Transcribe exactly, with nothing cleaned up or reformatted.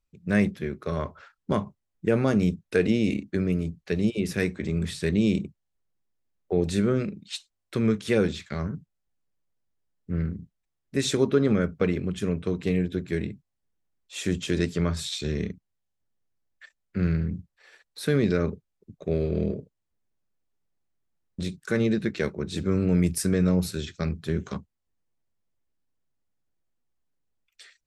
ないというか、まあ、山に行ったり、海に行ったり、サイクリングしたり、こう自分と向き合う時間、うん。で、仕事にもやっぱりもちろん東京にいるときより集中できますし、うん。そういう意味では、こう、実家にいるときはこう自分を見つめ直す時間というか、